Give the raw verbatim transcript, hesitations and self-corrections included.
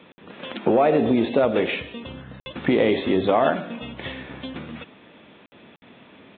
Why did we establish P A C S R?